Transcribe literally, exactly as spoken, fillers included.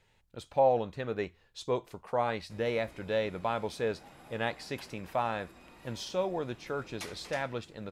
As Paul and Timothy spoke for Christ day after day, the Bible says in Acts sixteen five, "And so were the churches established in the